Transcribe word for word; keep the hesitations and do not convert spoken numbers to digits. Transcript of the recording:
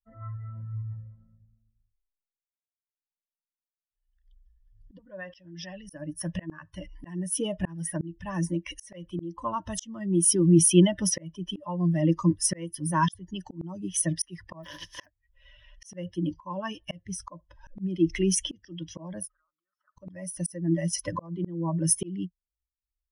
Dobro večer vam želi Zorica Prenate. Danas je pravoslavni praznik Sveti Nikola, pa ćemo emisiju Visine posvetiti ovom velikom svecu, zaštitniku mnogih srpskih porodica. Sveti Nikolaj, episkop Miriklijski, čudotvorac, od dvesta sedamdesete godine u oblasti Litije.